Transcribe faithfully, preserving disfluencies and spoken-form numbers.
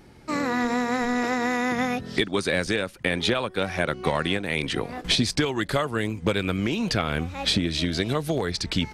It was as if Angelica had a guardian angel. She's still recovering, but in the meantime, she is using her voice to keep